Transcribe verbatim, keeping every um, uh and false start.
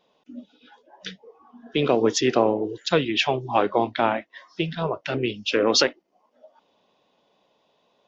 邊個會知道鰂魚涌海港街邊間雲吞麵最好食